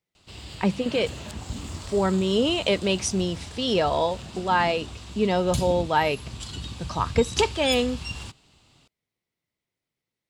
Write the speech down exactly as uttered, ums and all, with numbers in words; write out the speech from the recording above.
I think it for me, it makes me feel like, you know, the whole, like, the clock is ticking.